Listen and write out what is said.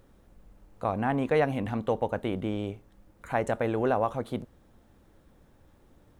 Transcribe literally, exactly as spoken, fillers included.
ก่อนหน้านี้ก็ยังเห็นทำตัวปกติดีใครจะไปรู้แหละว่าเขาคิด